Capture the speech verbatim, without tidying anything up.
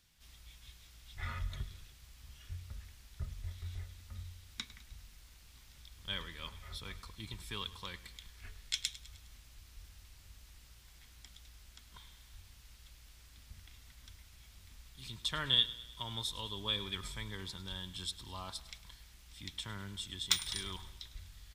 There we go. So I cl you can feel it click. You can turn it almost all the way with your fingers, and then just the last few turns you just need to